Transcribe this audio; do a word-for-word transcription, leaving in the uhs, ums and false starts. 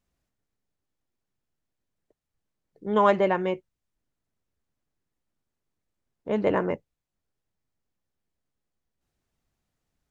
No, el de la Met, el de la Met.